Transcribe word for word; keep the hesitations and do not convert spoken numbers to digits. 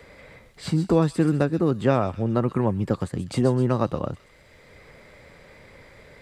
浸透はしてるんだけど、じゃあホンダの車見たかさ一度も見なかったから。